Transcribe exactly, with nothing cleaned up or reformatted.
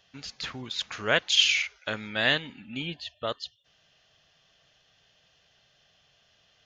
To scratch a man need but